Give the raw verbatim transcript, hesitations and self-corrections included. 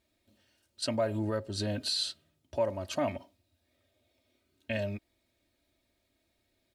somebody who represents part of my trauma. And